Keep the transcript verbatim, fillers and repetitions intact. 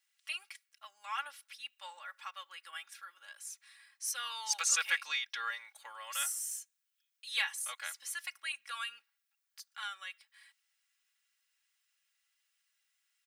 think a lot of people are probably going through this. So specifically okay. during Corona? S- yes. Okay. Specifically going, uh, like,